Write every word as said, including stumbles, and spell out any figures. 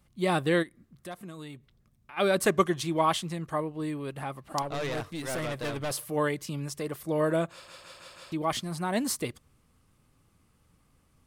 Yeah, they're definitely. I'd say Booker G. Washington probably would have a problem oh, yeah. with saying that they're them. the best four A team in the state of Florida. Washington's not in the state.